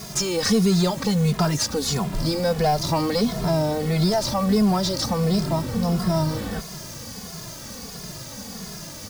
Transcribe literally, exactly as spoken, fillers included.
T'es réveillé en pleine nuit par l'explosion. L'immeuble a tremblé, euh, le lit a tremblé, moi j'ai tremblé quoi. Donc, euh...